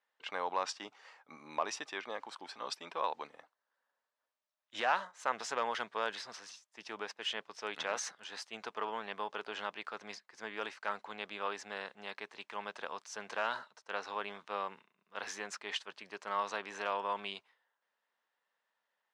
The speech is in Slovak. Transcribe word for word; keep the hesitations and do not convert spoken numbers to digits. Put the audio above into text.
oblasti. Mali ste tiež nejakú skúsenosť s týmto, alebo nie? Ja sám za seba môžem povedať, že som sa cítil bezpečne po celý čas, mm. že s týmto problém nebol, pretože napríklad my, keď sme bývali v Cancúne, bývali sme nejaké tri kilometre od centra, a to teraz hovorím v rezidentskej štvrti, kde to naozaj vyzeralo veľmi